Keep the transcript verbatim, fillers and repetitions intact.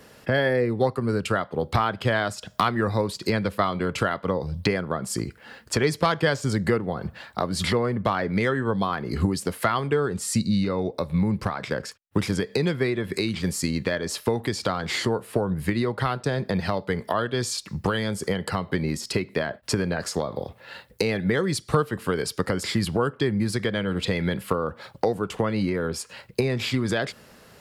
Hey, welcome to the Trapital Podcast. I'm your host and the founder of Trapital, Dan Runcie. Today's podcast is a good one. I was joined by Mary Ramani, who is the founder and C E O of Moon Projects, which is an innovative agency that is focused on short-form video content and helping artists, brands, and companies take that to the next level. And Mary's perfect for this because she's worked in music and entertainment for over twenty years, and she was actually